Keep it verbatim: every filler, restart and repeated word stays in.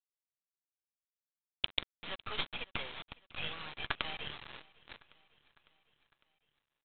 Запусти тест. День викторин.